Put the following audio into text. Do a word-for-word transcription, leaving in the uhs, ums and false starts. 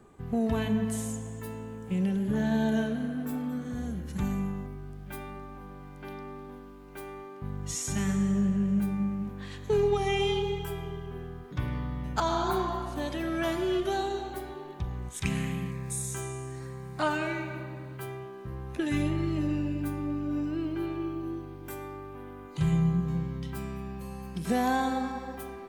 Once in a love, sun way over the rainbow, skies are blue, and the